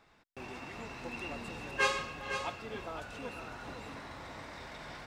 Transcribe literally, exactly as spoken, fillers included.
미국 법규 맞춰서 앞뒤를 다 키웠어요.